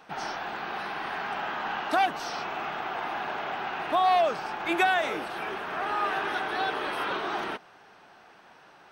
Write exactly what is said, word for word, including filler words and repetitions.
Touch. Pause. Engage.